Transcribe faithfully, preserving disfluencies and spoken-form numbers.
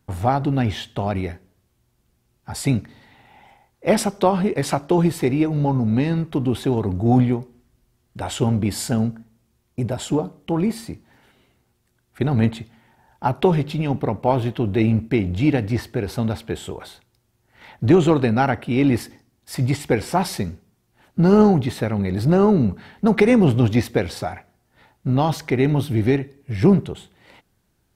Vado na história. Assim, essa torre, essa torre seria um monumento do seu orgulho, da sua ambição e da sua tolice. Finalmente, a torre tinha o propósito de impedir a dispersão das pessoas. Deus ordenara que eles se dispersassem? Não, disseram eles, não, não queremos nos dispersar. Nós queremos viver juntos.